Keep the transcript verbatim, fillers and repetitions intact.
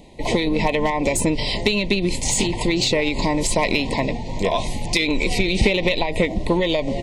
crew we had around us, and being a B B C Three show, you kind of slightly kind of yeah. off doing, if you, you feel a bit like a gorilla